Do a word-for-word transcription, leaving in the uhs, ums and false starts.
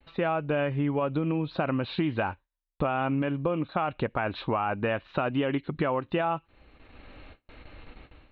اسیا د هیوادونو سرمشریزه په ملبورن ښار کې پیل شوه. د اقتصادي اړیکو پیاوړتیا